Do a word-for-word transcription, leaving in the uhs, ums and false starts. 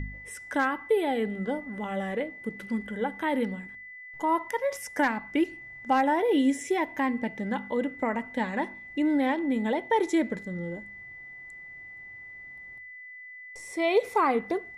Scrap ചെയ്യുക എന്നത് വളരെ ബുദ്ധിമുട്ടുള്ള കാര്യമാണ്. കോക്കനട്ട് സ്ക്രാപ്പിംഗ് വളരെ ഈസി ആക്കാൻ പറ്റുന്ന ഒരു പ്രൊഡക്റ്റാണ് ഇന്ന് ഞാൻ നിങ്ങളെ പരിചയപ്പെടുത്തുന്നത്. സേഫായിട്ടും